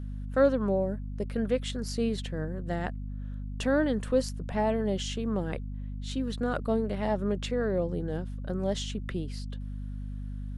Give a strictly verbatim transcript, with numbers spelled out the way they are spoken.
Furthermore, the conviction seized her that, turn and twist the pattern as she might, she was not going to have material enough unless she pieced.